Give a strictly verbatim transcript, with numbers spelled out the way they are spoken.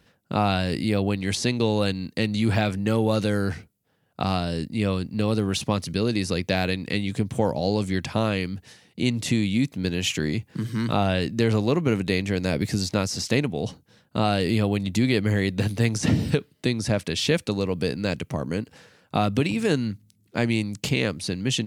uh, you know, when you're single and, and you have no other, uh, you know, no other responsibilities like that, and, and you can pour all of your time into youth ministry, mm-hmm. uh, there's a little bit of a danger in that because it's not sustainable. Uh, you know, when you do get married, then things things have to shift a little bit in that department. Uh, but even, I mean, camps and mission